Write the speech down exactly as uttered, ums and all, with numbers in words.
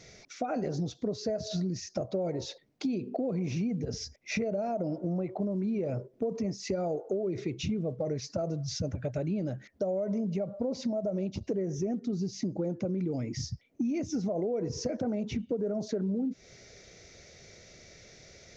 falhas nos processos licitatórios que, corrigidas, geraram uma economia potencial ou efetiva para o estado de Santa Catarina da ordem de aproximadamente trezentos e cinquenta milhões. E esses valores certamente poderão ser muito